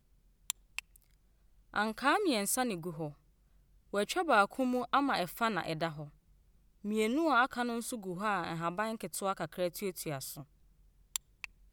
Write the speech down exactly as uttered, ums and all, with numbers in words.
Ankaa mmiɛnsa na egu hɔ. Wɔatwa baako mu ama ɛfa na ɛda hɔ. Mmienu a aka no nso gu hɔ a nhaban nketewa kakra tuatua so.